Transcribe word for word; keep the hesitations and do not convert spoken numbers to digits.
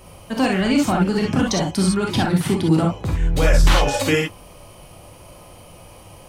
radiofonico del progetto Sblocchiamo il futuro. West Coast,